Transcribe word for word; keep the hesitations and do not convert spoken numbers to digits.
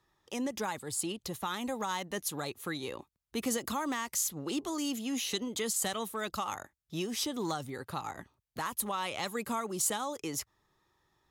in the driver's seat to find a ride that's right for you. Because at CarMax, we believe you shouldn't just settle for a car. You should love your car. That's why every car we sell is